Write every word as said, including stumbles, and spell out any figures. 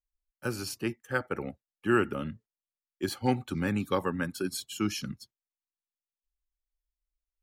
As the state capital, Dehradun is home to many government institutions.